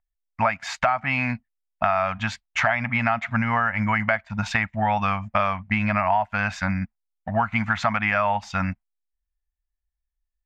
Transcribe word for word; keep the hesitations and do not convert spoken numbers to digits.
like stopping uh, just trying to be an entrepreneur and going back to the safe world of, of being in an office and working for somebody else. And